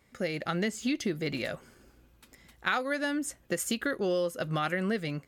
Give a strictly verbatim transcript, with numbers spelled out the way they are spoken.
played on this YouTube video. Algorithms, The Secret Rules of Modern Living